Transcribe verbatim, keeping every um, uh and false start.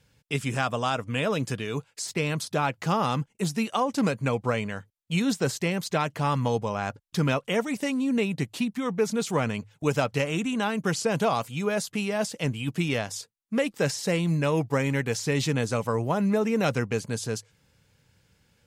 If you have a lot of mailing to do, Stamps dot com is the ultimate no-brainer. Use the Stamps dot com mobile app to mail everything you need to keep your business running with up to eighty-nine percent off U S P S and U P S. Make the same no-brainer decision as over one million other businesses.